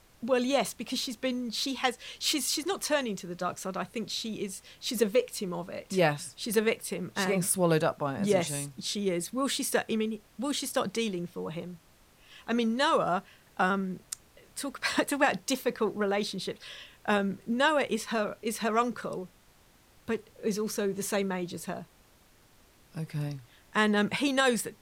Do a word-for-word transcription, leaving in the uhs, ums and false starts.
Well, yes, because she's been, she has, she's she's not turning to the dark side. I think she is, she's a victim of it. Yes. She's a victim. She's getting swallowed up by it, isn't she? Yes, she is. Will she start, I mean, will she start dealing for him? I mean, Noah, um, talk about, talk about difficult relationships. Um, Noah is her, is her uncle, but is also the same age as her. Okay. And um, he knows that